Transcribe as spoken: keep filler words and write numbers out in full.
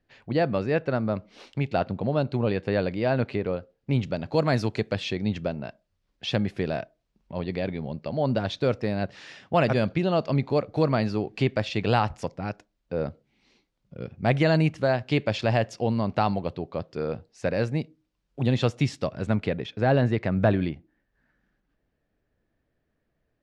Ugye ebben az értelemben mit látunk a Momentumról, illetve jellegi elnökéről? Nincs benne kormányzóképesség, nincs benne semmiféle, ahogy a Gergő mondta, mondás, történet. Van egy hát... olyan pillanat, amikor kormányzó képesség látszatát ö, ö, megjelenítve képes lehetsz onnan támogatókat ö, szerezni, ugyanis az tiszta, ez nem kérdés. Az ellenzéken belüli